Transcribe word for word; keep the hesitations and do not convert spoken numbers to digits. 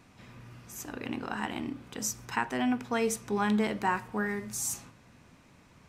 So we're gonna go ahead and just pat that into place, blend it backwards.